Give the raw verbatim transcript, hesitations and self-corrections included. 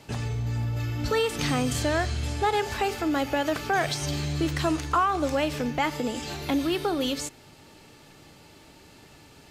Please, kind sir, let him pray for my brother first. We've come all the way from Bethany, and we believe